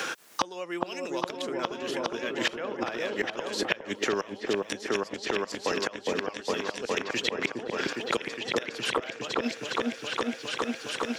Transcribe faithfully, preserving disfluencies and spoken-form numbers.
Hello, everyone, and welcome to another edition of the Edu Show. I am your host, Edu Toronto. Toronto, Toronto, for interesting people. Go subscribe, subscribe, subscribe, subscribe, subscribe, subscribe, subscribe,